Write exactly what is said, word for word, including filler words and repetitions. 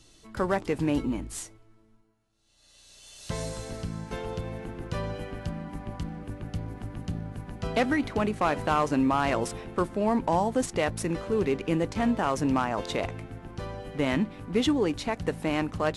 Corrective maintenance. Every twenty-five thousand miles, perform all the steps included in the ten thousand mile check. Then, visually check the fan clutch